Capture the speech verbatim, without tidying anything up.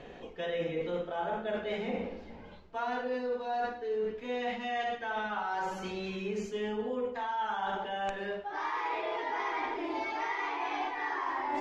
करेंगे। तो प्रारंभ करते हैं। पर्वत कहता शीस उठाकर,